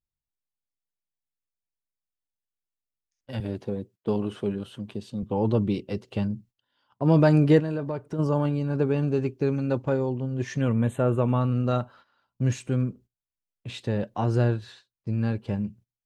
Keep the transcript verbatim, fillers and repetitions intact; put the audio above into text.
Evet, evet, doğru söylüyorsun kesinlikle. O da bir etken. Ama ben genele baktığın zaman yine de benim dediklerimin de pay olduğunu düşünüyorum. Mesela zamanında Müslüm işte Azer dinlerken